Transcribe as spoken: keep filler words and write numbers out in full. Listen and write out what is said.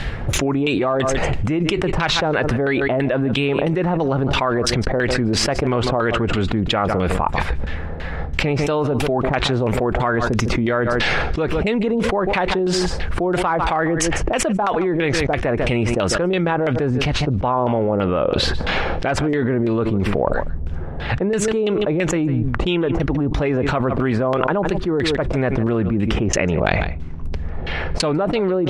forty-eight yards, did get the touchdown at the very end of the game, and did have eleven targets compared to the second most targets, which was Duke Johnson with five. Kenny Stills had four catches on four targets, fifty-two yards. Look, him getting four catches, four to five targets, that's about what you're going to expect out of Kenny Stills. It's going to be a matter of does he catch the bomb on one of those. That's what you're going to be looking for. In this game, against a team that typically plays a cover three zone, I don't think you were expecting that to really be the case anyway. So nothing really